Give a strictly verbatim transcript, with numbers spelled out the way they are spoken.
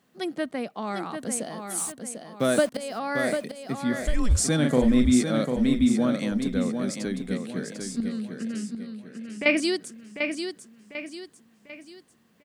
I think that they are opposites, they are opposites. But, but they are. But, but they if are, you're feeling cynical, maybe cynical, uh, maybe one antidote is to get curious. Because you, because you, because you, because you.